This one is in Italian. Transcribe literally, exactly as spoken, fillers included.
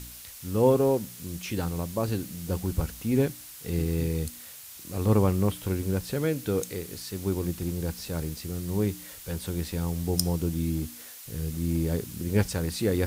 loro ci danno la base da cui partire, e a loro va il nostro ringraziamento, e se voi volete ringraziare insieme a noi penso che sia un buon modo di, eh, di ringraziare sia gli